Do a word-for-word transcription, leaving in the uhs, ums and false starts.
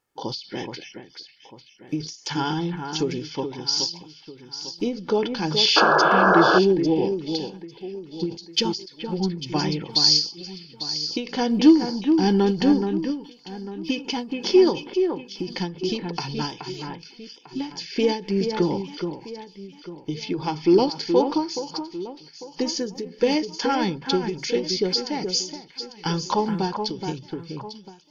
God's brethren, it's time to refocus. If God can shut down the whole world with just one virus, He can do and undo. He can kill. He can keep alive. Let's fear this God. If you have lost focus, this is the best time to retrace your steps and come back to Him.